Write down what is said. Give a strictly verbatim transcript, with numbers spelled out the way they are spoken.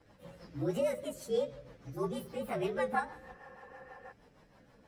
मुझे उसके शेप जो भी स्पेस अवेलेबल था